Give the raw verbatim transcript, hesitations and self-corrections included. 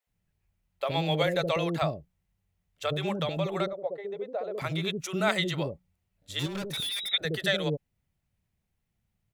ତମ ମୋବାଇଲଟା ତଳୁ ଉଠାଅ। ଯଦି ମୁଁ ଡମ୍ବଲ ଗୁଡାକ ପକେଇଦେବି ତାହେଲେ ଭାଙ୍ଗିକି ଚୂନା ହେଇଯିବ। ଜିମ୍‌ରେ ଥିଲେ ଦେଖିଚାହିଁ ରୁହ।